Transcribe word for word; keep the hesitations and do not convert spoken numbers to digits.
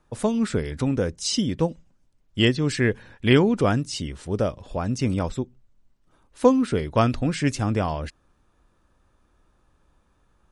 风水中的气动，也就是流转起伏的环境要素。风水观同时强调